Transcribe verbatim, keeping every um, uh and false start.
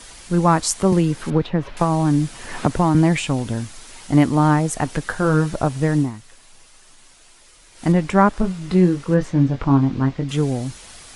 We watch the leaf which has fallen upon their shoulder, and it lies at the curve of their neck, and a drop of dew glistens upon it like a jewel.